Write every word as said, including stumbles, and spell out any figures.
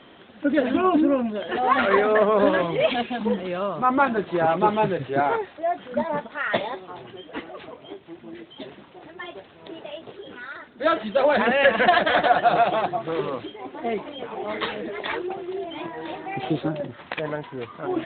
这个slow slow 的。哎呦，哎呦，慢慢的夹，慢慢的夹。不要挤到它怕呀。不要挤在外面。哎，先生，在那个上面。